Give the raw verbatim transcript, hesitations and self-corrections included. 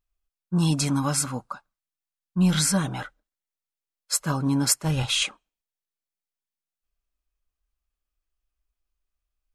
Ни единого звука. Мир замер, стал ненастоящим.